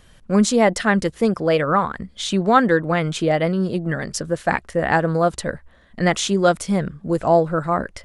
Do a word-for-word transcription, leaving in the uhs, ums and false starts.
When she had time to think later on, she wondered when she had any ignorance of the fact that Adam loved her, and that she loved him with all her heart.